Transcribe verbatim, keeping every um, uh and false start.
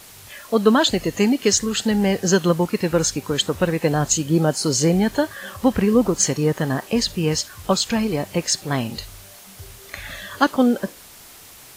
Од домашните теми ке слушнеме за длабоките врски кои што првите нации ги имат со земјата во прилог од серијата на Ес Би Ес Australia Explained. А кон